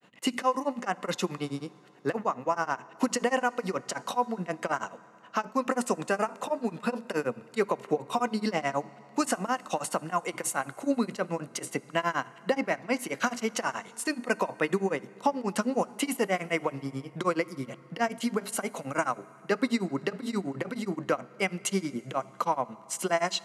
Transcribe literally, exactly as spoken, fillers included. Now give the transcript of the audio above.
ที่เข้าร่วมการประชุมนี้และหวังว่าคุณจะได้รับประโยชน์จากข้อมูลดังกล่าวหากคุณประสงค์จะรับข้อมูลเพิ่มเติมเกี่ยวกับหัวข้อนี้แล้วคุณสามารถขอสำเนาเอกสารคู่มือจำนวนเจ็ดสิบหน้าได้แบบไม่เสียค่าใช้จ่ายซึ่งประกอบไปด้วยข้อมูลทั้งหมดที่แสดงในวันนี้โดยละเอียดได้ที่เว็บไซต์ของเรา ดับเบิลยู ดับเบิลยู ดับเบิลยู ดอท เอ็ม ที ดอท คอม สแลช